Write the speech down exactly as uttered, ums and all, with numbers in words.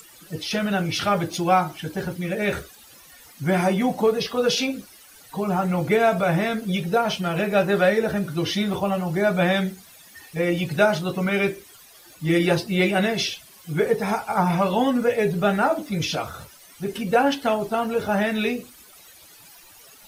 את שמן המשחה בצורה שתכף נראה איך. והיו קודש קודשים, כל הנוגע בהם יקדש, מהרגע הזה ואילך הם קדושים, וכל הנוגע בהם יקדש, זאת אומרת ייענש. ואת האהרון ואת בניו תמשך, וקידשת אותם לכהן לי.